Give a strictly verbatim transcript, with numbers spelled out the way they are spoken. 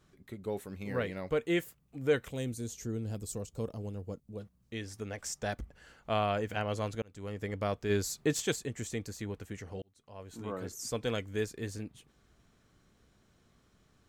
could go from here, right. you know. But if their claims is true and they have the source code, I wonder what, what is the next step. Uh, if Amazon's going to do anything about this, it's just interesting to see what the future holds. Obviously, because right. something like this isn't